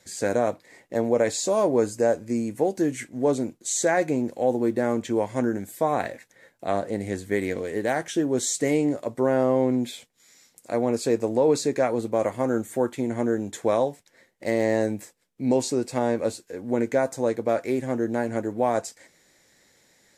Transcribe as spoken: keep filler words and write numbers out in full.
set up. And what I saw was that the voltage wasn't sagging all the way down to one hundred five uh, in his video. It actually was staying around, I want to say the lowest it got was about one hundred fourteen, one hundred twelve. And most of the time, when it got to like about eight hundred, nine hundred watts,